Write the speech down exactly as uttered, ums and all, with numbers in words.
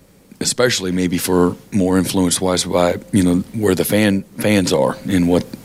especially maybe for more influence-wise by, you know, where the fan fans are and what